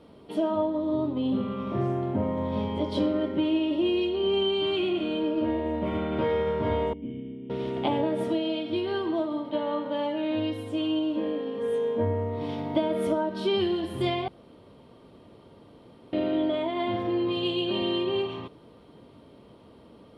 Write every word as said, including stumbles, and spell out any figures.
Told me that you would be here, and I swear you moved overseas. That's what you said. You left me.